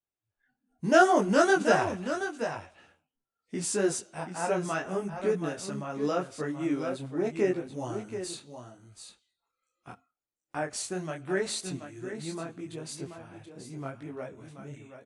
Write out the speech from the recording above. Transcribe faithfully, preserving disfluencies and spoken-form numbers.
No, none of that. No, none of that. He says, he out says, of my own goodness my own and my goodness love for you as wicked you, as ones, wicked ones I, I extend my grace extend to you, that you might be justified, that you might be right with me.